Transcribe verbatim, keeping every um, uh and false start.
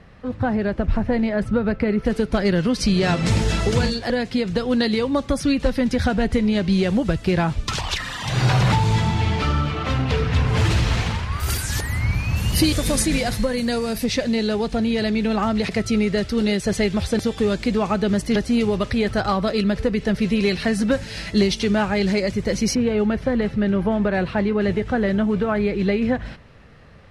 القاهرة تبحثان أسباب كارثة الطائرة الروسية. والأراك يبدأون اليوم التصويت في انتخابات نيابية مبكرة. في تفاصيل أخبارنا وفي شأن الوطني، الأمين العام لحركة نداء تونس السيد محسن سوقي يؤكد عدم استجابته وبقية أعضاء المكتب التنفيذي للحزب لاجتماع الهيئة التأسيسية يوم الثالث من نوفمبر الحالي، والذي قال أنه دعي إليه